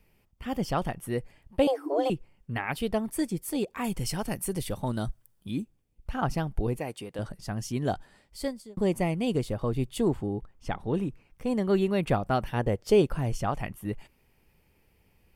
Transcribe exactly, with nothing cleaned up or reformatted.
他的小毯子被狐狸拿去当自己最爱的小毯子的时候呢，咦，他好像不会再觉得很伤心了，甚至会在那个时候去祝福小狐狸可以能够因为找到他的这块小毯子